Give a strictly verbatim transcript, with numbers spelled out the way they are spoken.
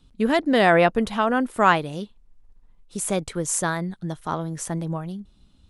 "You had Mary up in town on Friday," he said to his son on the following Sunday morning.